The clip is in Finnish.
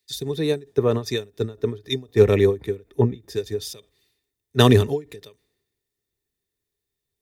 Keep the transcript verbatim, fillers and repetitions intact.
semmoisen jännittävän asian, että nämä tämmöiset immateriaalioikeudet on itse asiassa, nämä on ihan oikeita.